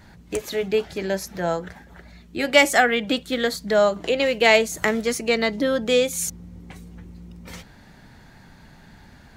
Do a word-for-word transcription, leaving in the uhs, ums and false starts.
It's ridiculous, dog. You guys are ridiculous, dog. Anyway, guys, I'm just gonna do this.